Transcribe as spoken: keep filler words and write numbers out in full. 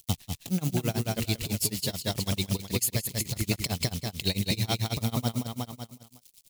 enam bulan terhitung sejak Darmadik ekspektasi didirikan. Di lain pihak, pengamat